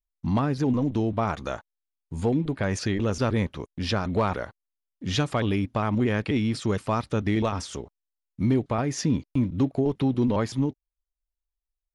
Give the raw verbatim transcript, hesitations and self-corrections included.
Mas eu não dou barda. Vão do cai ser lazarento, Jaguara. Já falei pra mulher que isso é farta de laço. Meu pai sim, inducou tudo nós no